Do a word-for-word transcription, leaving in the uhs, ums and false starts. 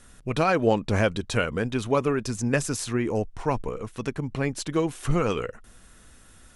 What I want to have determined is whether it is necessary or proper for the complaints to go further.